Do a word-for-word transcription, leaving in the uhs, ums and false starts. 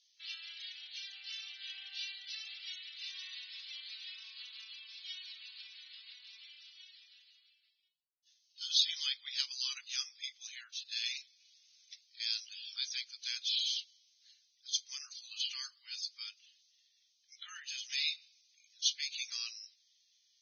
Speaking on